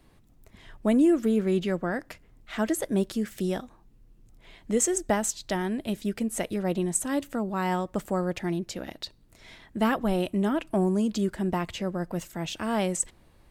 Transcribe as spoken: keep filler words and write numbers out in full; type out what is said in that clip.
When you reread your work, how does it make you feel? This is best done if you can set your writing aside for a while before returning to it. That way, not only do you come back to your work with fresh eyes,